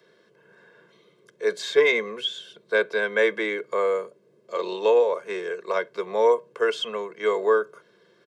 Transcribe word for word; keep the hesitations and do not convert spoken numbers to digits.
It seems that there may be a, a law here, like the more personal your work,